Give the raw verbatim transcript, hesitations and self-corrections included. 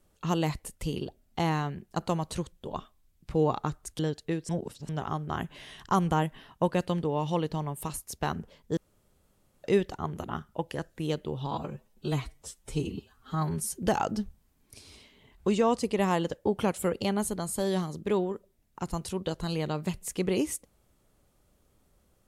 har lett till eh, att de har trott då på att glida ut under andar, andar och att de då har hållit honom fastspänd i utandarna och att det då har lett till hans död. Och jag tycker det här är lite oklart, för å ena sidan säger hans bror att han trodde att han led av vätskebrist.